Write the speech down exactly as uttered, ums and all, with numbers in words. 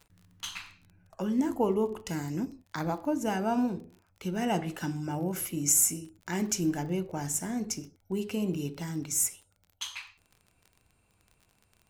Olunaku olwokutaano abakozi abamu tebalabika mu mawoofiisi anti nga beekwasa nti wiikendi etandise.